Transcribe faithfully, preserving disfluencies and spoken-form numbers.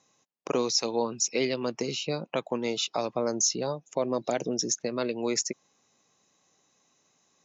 Però, segons ella mateixa reconeix, el valencià forma part d'un sistema lingüístic.